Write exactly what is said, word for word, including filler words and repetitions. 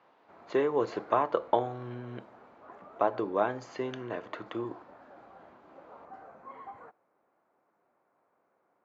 There was but on but one thing left to do.